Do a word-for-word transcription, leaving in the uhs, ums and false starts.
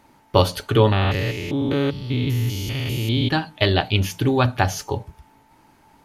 Post krome el la instrua tasko.